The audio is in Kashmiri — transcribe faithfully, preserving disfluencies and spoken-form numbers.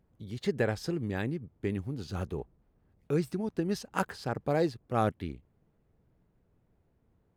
یہ چھ دراصل میانہ بینِہ ہُند زا دۄہ۔ أسۍ دِمو تٔمس اکھ سرپرائز پارٹی۔